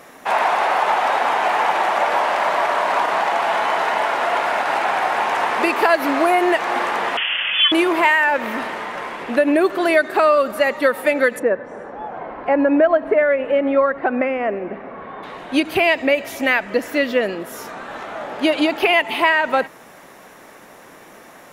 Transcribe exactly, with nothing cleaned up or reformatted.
Because when you have the nuclear codes at your fingertips and the military in your command, you can't make snap decisions. You, you can't have a